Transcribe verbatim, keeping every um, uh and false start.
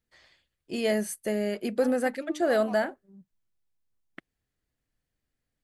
Y este, y pues me saqué mucho de onda